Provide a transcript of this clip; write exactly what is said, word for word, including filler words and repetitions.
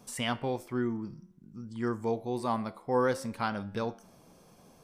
sample through your vocals on the chorus and kind of built